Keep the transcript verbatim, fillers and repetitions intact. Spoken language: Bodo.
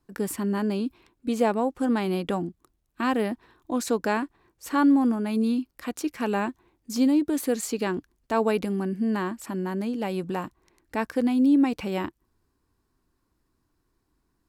गोसारनानै बिजाबाव फोरमायनाय दं आरो अश'कआ सान मन'नायनि खाथि खाला जिनै बोसोर सिगां दावबायदोंमोन होनना साननानै लायोब्ला गाखोनायनि मायथाइया